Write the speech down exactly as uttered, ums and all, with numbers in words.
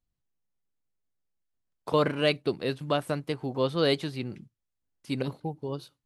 Correcto, es bastante jugoso. De hecho, si, si no es jugoso.